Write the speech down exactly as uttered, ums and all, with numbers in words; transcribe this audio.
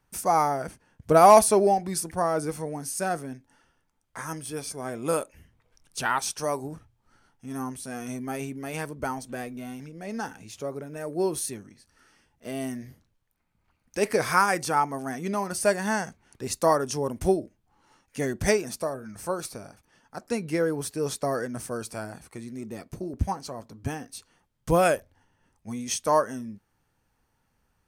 five. But I also won't be surprised if it went seven. I'm just like, look, Josh struggled. You know what I'm saying? He may he may have a bounce back game. He may not. He struggled in that Wolves series. And they could hide Ja Morant. You know, in the second half, they started Jordan Poole. Gary Payton started in the first half. I think Gary will still start in the first half because you need that Poole punch off the bench. But when you starting